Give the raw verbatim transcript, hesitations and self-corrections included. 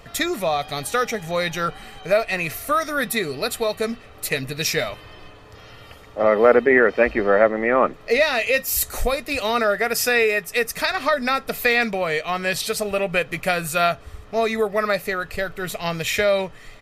Tuvok on Star Trek Voyager. Without any further ado, let's welcome Tim to the show. Uh, glad to be here. Thank you for having me on. Yeah, it's quite the honor. I gotta say, it's it's kind of hard not to fanboy on this just a little bit because, uh, well, you were one of my favorite characters on the show.